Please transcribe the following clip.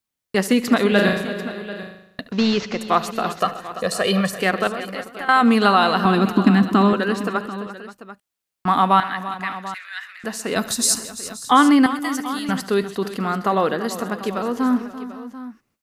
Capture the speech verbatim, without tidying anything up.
Ja siksi mä yllätyin viisikymmentä vastausta, jossa ihmiset kertovat, että millä lailla he olivat kokeneet taloudellista väkivaltaa. Mä avaan näitä kokemuksia tässä jaksossa. Annina, miten sä kiinnostuit tutkimaan taloudellista väkivaltaa?